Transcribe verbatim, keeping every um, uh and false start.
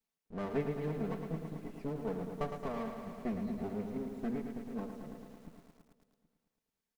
La révision de la Constitution pour le passage du pays au régime semi-présidentiel.